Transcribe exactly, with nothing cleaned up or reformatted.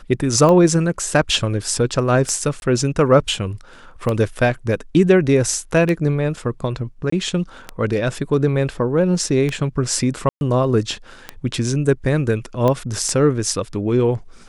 It is always an exception if such a life suffers interruption from the fact that either the aesthetic demand for contemplation or the ethical demand for renunciation proceed from knowledge, which is independent of the service of the will